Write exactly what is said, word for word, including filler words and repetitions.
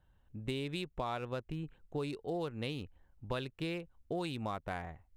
देवी पार्वती कोई होर नेईं बल्के होई माता ऐ।